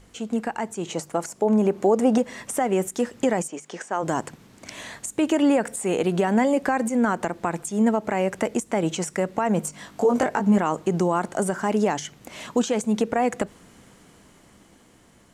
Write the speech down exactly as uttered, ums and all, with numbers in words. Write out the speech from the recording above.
Защитника Отечества вспомнили подвиги советских и российских солдат. Спикер лекции – региональный координатор партийного проекта «Историческая память» контр-адмирал Эдуард Захарьяш. Участники проекта